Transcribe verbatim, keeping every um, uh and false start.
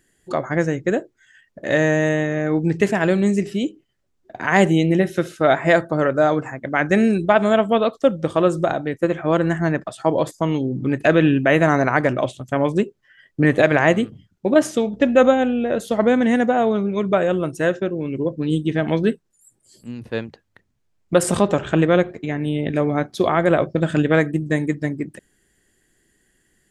او حاجه زي كده. آه وبنتفق على يوم ننزل فيه عادي، نلف في احياء القاهره. ده اول حاجه. بعدين بعد ما نعرف بعض اكتر ب- خلاص بقى بيبتدي الحوار ان احنا نبقى اصحاب اصلا، وبنتقابل بعيدا عن العجل اصلا، فاهم قصدي؟ بنتقابل عادي وبس، وبتبدا بقى الصحوبيه من هنا بقى، ونقول بقى يلا نسافر ونروح ونيجي، فاهم قصدي؟ امم فهمت. بس خطر، خلي بالك يعني لو هتسوق عجله او كده، خلي بالك جدا جدا جدا.